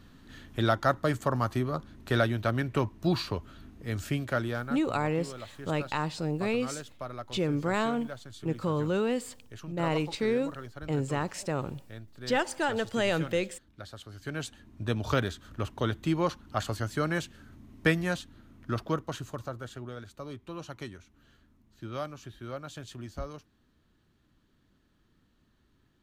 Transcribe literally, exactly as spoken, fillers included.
En la carpa informativa que el ayuntamiento puso en Finca Liana, new artists like Ashlyn Grace, Jim Brown, Nicole Lewis, Maddie True, and Zach Stone. Jeff's gotten to play on big... Las asociaciones de mujeres, los colectivos, asociaciones, peñas, los cuerpos y fuerzas de seguridad del Estado y todos aquellos ciudadanos y ciudadanas sensibilizados